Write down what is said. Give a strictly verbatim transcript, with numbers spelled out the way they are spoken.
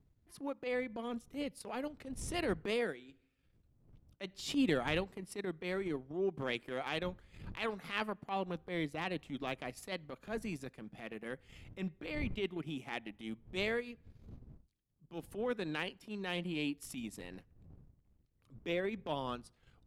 That's what Barry Bonds did. So I don't consider Barry a cheater. I don't consider Barry a rule breaker. I don't I don't have a problem with Barry's attitude, like I said, because he's a competitor. And Barry did what he had to do. Barry, before the nineteen ninety-eight season, Barry Bonds